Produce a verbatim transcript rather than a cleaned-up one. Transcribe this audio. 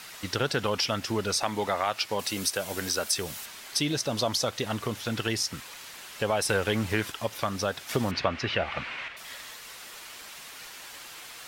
Die dritte Deutschlandtour des Hamburger Radsportteams der Organisation. Ziel ist am Samstag die Ankunft in Dresden. Der Weiße Ring hilft Opfern seit fünfundzwanzig Jahren.